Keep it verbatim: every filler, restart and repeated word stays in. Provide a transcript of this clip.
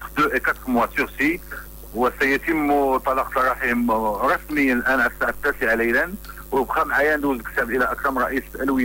deux et quatre mois de sursis. وسيتم طلاق سراحهم رسميا الان الساعه التاسعه ليلا، وبقى معايا ندوز كتاب الى اكرم رئيس الوزراء